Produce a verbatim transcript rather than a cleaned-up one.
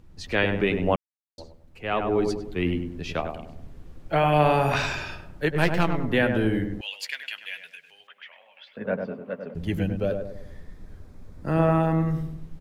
This game being one Cowboys v the Sharkies. Uh, it may come down to... Well, it's going to come down to their ball control. Obviously, that's a, that's a given, but... Um,